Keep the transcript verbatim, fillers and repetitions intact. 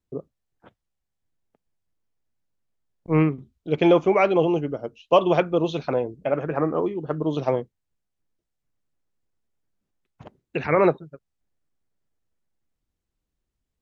امم لكن لو في يوم عادي ما اظنش بيبقى حلو. برضه بحب الرز الحمام، يعني انا بحب الحمام قوي وبحب الرز الحمام. الحمامه نفسها.